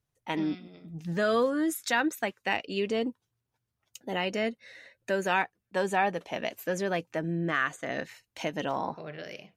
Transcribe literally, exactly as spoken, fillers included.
And mm. those jumps like that you did, that I did, those are those are the pivots. Those are like the massive pivotal totally.